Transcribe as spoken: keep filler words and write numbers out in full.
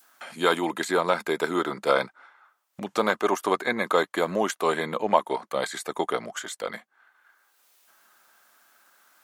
ja julkisia lähteitä hyödyntäen, mutta ne perustuvat ennen kaikkea muistoihin omakohtaisista kokemuksistani.